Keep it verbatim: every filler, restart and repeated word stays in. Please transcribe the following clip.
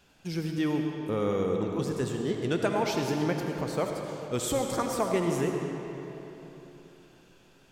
de jeux vidéo euh, donc aux États-Unis, et notamment chez ZeniMax Microsoft, euh, sont en train de s'organiser